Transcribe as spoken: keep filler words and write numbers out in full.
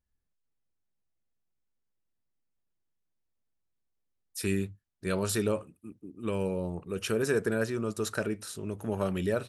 Sí, digamos, sí, lo, lo, lo chévere sería tener así unos dos carritos, uno como familiar